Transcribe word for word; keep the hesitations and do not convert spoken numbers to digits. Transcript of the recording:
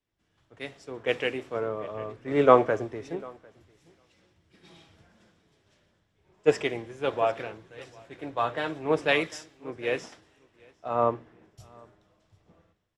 Okay, so get ready for a, a really long presentation. Just kidding, this is a bar camp, right? Freaking bar camp, no slides, no B S. Um,